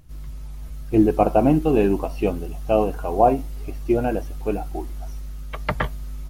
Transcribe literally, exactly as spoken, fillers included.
El Departamento de Educación del estado de Hawái gestiona las escuelas públicas.